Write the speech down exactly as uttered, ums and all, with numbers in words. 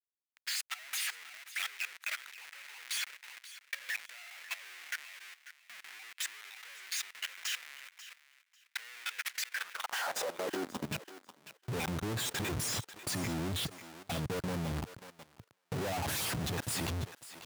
Then go straight to the Abemona Wharf Jetty.